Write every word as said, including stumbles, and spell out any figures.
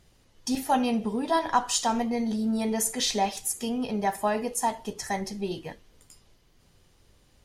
Die von den Brüdern abstammenden Linien des Geschlechts gingen in der Folgezeit getrennte Wege.